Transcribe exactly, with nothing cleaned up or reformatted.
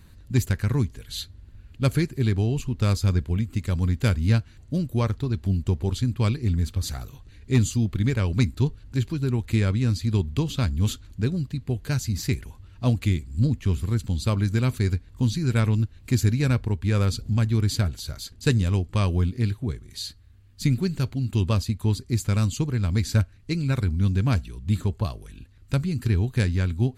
Destaca Reuters. La Fed elevó su tasa de política monetaria un cuarto de punto porcentual el mes pasado, en su primer aumento después de lo que habían sido dos años de un tipo casi cero, aunque muchos responsables de la Fed consideraron que serían apropiadas mayores alzas, señaló Powell el jueves. cincuenta puntos básicos estarán sobre la mesa en la reunión de mayo, dijo Powell. También creo que hay algo